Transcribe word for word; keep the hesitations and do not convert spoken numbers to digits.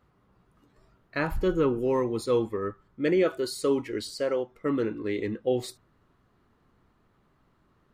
After the war was over, many of the soldiers settled permanently in Ulster.